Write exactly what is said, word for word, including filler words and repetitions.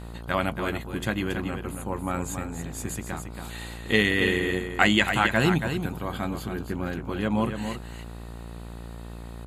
la van a poder escuchar y ver una performance en el C C K. Eh, ahí hasta académicos están trabajando sobre el tema del poliamor.